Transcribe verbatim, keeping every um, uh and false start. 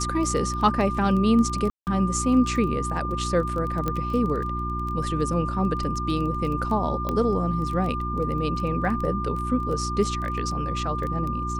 crisis, Hawkeye found means to get behind the same tree as that which served for a cover to Hayward, most of his own combatants being within call, a little on his right, where they maintained rapid, though fruitless, discharges on their sheltered enemies.